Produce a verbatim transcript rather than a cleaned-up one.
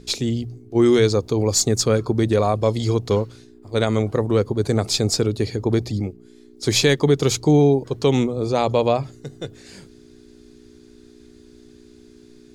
šlí, bojuje za to vlastně, co jakoby dělá, baví ho to a hledáme opravdu jakoby ty nadšence do těch jakoby týmů. Což je jakoby trošku potom zábava.